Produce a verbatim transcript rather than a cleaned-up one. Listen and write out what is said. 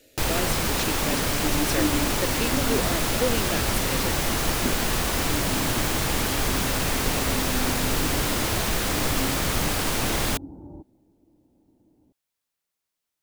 Advice from the Chief Medical Officer that people who are fully vaccinated